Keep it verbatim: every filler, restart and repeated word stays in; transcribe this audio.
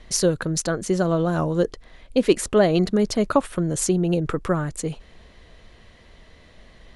Circumstances I'll allow that, if explained, may take off from the seeming impropriety.